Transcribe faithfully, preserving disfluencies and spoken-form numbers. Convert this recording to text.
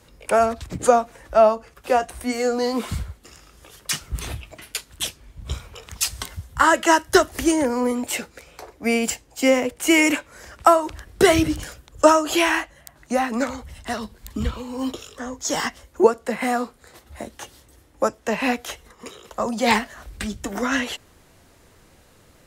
Oh, oh, oh, got the feeling. I got the feeling to be rejected. Oh, baby. Oh, yeah. Yeah, no. Hell, no. Oh, yeah. What the hell? Heck. What the heck? Oh, yeah. Beat the right.